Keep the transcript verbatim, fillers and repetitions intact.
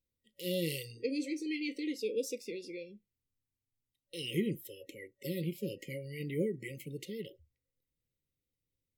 And it was WrestleMania thirty, so it was six years ago. Oh, he didn't fall apart then. He fell apart when Randy Orton beat him for the title.